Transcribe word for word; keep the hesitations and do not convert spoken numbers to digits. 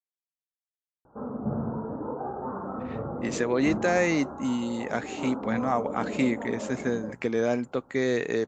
Y cebollita y, y ají, pues no, ají, que ese es el que le da el toque eh,